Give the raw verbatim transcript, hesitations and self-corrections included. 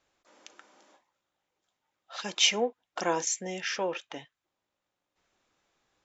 хочу красные шорты